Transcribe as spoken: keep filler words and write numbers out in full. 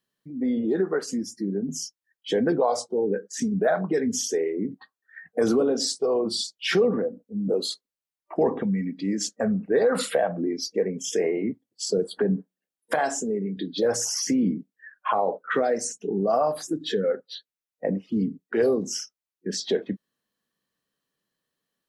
the university students, sharing the gospel, that seeing them getting saved, as well as those children in those poor communities and their families getting saved. So it's been fascinating to just see how Christ loves the church and he builds his church.